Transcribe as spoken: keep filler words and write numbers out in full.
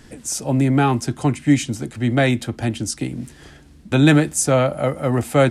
It's on the amount of contributions that could be made to a pension scheme. The limits are, are, are referred